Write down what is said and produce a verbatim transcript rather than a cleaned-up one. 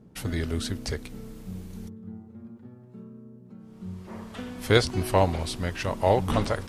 for the elusive tick. First and foremost, make sure all contact